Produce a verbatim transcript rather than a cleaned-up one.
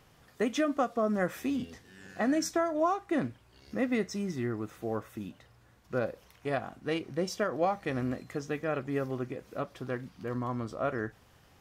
they jump up on their feet and they start walking. Maybe it's easier with four feet, but yeah, they, they start walking, and because they, they got to be able to get up to their, their mama's udder.